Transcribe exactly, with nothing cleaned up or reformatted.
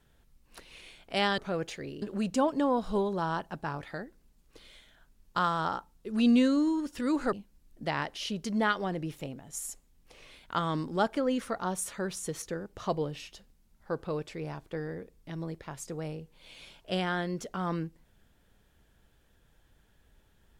And poetry. We don't know a whole lot about her. Uh, we knew through her that she did not want to be famous. Um, luckily for us, her sister published her poetry after Emily passed away. And um,